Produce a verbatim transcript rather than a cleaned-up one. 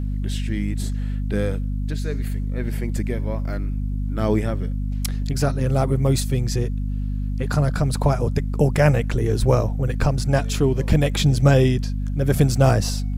the streets, the just everything, everything together, and now we have it. Exactly, and like with most things, it it kind of comes quite or organically as well. When it comes natural, the connection's made, and everything's nice.